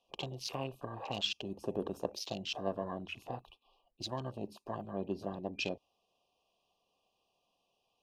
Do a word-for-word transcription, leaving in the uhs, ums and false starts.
but an design for a hash to exhibit a substantial avalanche effect is one of its primary design objectives.